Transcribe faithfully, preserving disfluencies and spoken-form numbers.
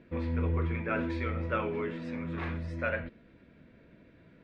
pela oportunidade que o Senhor nos dá hoje, Senhor Jesus, de estar aqui.